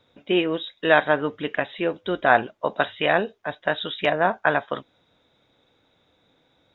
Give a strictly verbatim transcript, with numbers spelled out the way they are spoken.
actius, la reduplicació total o parcial està associada a la formació.